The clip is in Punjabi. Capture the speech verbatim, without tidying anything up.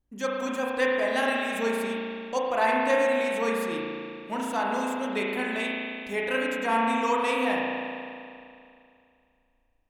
ਜੋ ਕੁਝ ਹਫ਼ਤੇ ਪਹਿਲਾਂ ਰਿਲੀਜ਼ ਹੋਈ ਸੀ, ਉਹ ਪ੍ਰਾਈਮ 'ਤੇ ਵੀ ਰਿਲੀਜ਼ ਹੋਈ ਸੀ। ਹੁਣ ਸਾਨੂੰ ਇਸ ਨੂੰ ਦੇਖਣ ਲਈ ਥੀਏਟਰ ਵਿੱਚ ਜਾਣ ਦੀ ਲੋੜ ਨਹੀਂ ਹੈ।